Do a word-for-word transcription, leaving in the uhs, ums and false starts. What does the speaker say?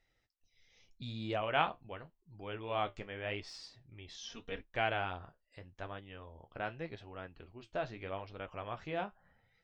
Y ahora, bueno, vuelvo a que me veáis mi super cara en tamaño grande, que seguramente os gusta, así que vamos otra vez con la magia.